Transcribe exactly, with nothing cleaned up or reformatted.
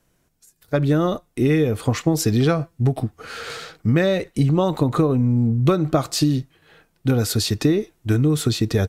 C'est très bien, et franchement, c'est déjà beaucoup. Mais il manque encore une bonne partie de la société, de nos sociétés à